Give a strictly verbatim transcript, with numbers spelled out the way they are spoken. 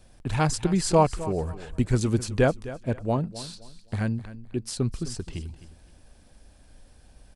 It has to be sought for because of its depth at once and its simplicity.